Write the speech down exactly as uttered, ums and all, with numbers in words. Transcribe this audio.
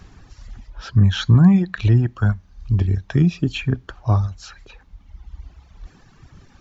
смешные клипы две тысячи двадцать